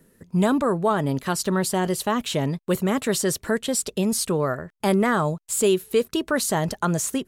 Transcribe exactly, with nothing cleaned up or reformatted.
Number one in customer satisfaction with mattresses purchased in-store. And now, save fifty percent on the Sleep